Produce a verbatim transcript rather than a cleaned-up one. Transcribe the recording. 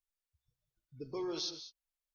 The boroughs